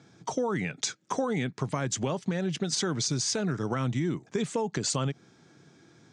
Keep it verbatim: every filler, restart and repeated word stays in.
Corient. Corient provides wealth management services centered around you. They focus on